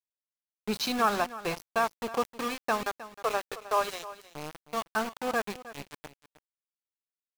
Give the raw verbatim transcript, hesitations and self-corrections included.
Vicino alla testa fu costruita una piccola tettoia in cemento ancora visibile.